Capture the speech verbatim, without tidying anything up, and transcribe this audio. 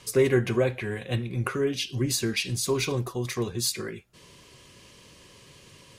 was later director and encouraged research in social and cultural history.